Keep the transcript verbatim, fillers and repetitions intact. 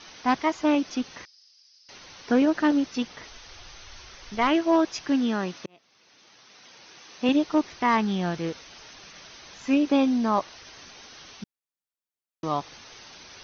高西地区、豊上地区、大宝地区において、ヘリコプターによる水田のを